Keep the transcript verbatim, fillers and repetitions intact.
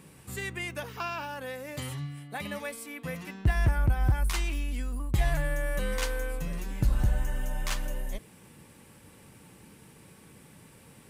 She be the hottest, liking the way she break it down. I see you, girl.